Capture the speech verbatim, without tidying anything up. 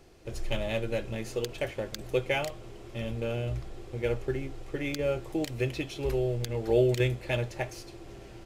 That's kind of added that nice little texture. I can click out, and uh, we got a pretty, pretty uh, cool vintage little, you know, rolled ink kind of text.